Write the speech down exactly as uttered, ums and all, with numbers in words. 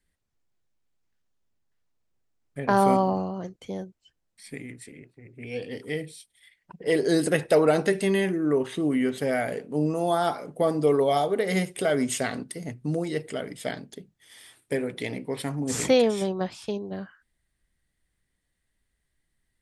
Pero son, Oh, entiendo. sí, sí, sí, sí, e- e- es, el, el restaurante tiene lo suyo, o sea, uno a- cuando lo abre es esclavizante, es muy esclavizante, pero tiene cosas muy Sí, me ricas. imagino.